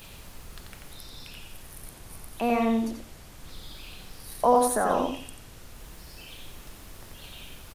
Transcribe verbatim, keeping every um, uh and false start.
And also,